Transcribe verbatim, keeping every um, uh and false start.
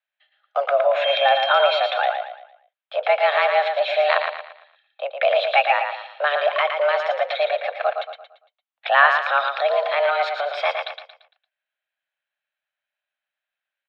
Und beruflich läuft's auch nicht so toll. Die Bäckerei wirft nicht viel ab. Die Billigbäcker machen die alten Meisterbetriebe kaputt. Klaas braucht dringend ein neues Konzept.